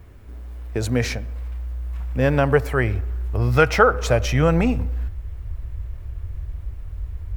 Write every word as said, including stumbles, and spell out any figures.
His mission. Then number three, the church. That's you and me.